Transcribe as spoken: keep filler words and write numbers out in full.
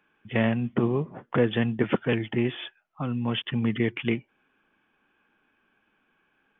Jan to present difficulties almost immediately.